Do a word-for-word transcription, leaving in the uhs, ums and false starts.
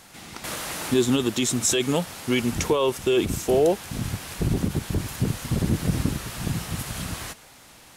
Here's another decent signal, reading twelve thirty-four.